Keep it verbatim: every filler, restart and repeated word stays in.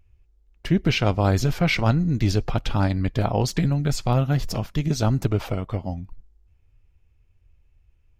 Typischerweise verschwanden diese Parteien mit der Ausdehnung des Wahlrechts auf die gesamte Bevölkerung.